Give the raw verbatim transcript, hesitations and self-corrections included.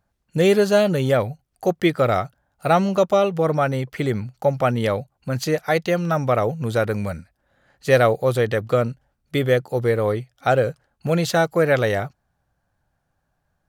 नैरोजा नै आव क'प्पिकरा राम ग'पाल बर्मानि फिल्म कम्पानीआव मोनसे आइटेम नाम्बारआव नुजादोंमोन, जेराव अजय देवगन, विवेक अबेरय आरो मनीषा क'इरालाया।